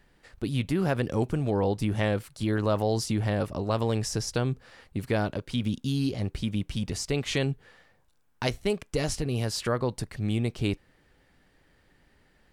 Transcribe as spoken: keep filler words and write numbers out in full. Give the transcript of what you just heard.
But you do have an open world, you have gear levels, you have a leveling system, you've got a PvE and PvP distinction. I think Destiny has struggled to communicate